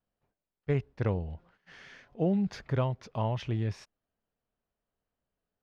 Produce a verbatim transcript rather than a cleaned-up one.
Petro. Und gerade anschliessend